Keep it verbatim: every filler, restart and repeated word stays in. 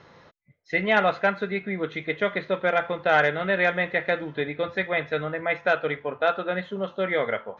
Segnalo a scanso di equivoci che ciò che sto per raccontare non è realmente accaduto e di conseguenza non è mai stato riportato da nessuno storiografo.